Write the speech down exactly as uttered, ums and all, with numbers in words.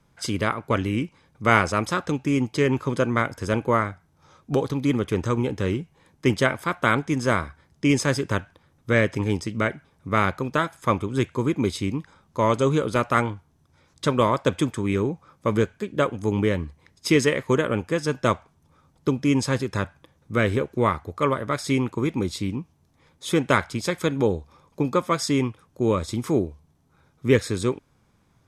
chỉ đạo quản lý và giám sát thông tin trên không gian mạng thời gian qua, Bộ Thông tin và Truyền thông nhận thấy tình trạng phát tán tin giả, tin sai sự thật về tình hình dịch bệnh và công tác phòng chống dịch covid mười chín có dấu hiệu gia tăng. Trong đó tập trung chủ yếu vào việc kích động vùng miền, chia rẽ khối đại đoàn kết dân tộc, tung tin sai sự thật về hiệu quả của các loại vaccine covid mười chín, xuyên tạc chính sách phân bổ, cung cấp vaccine của chính phủ, việc sử dụng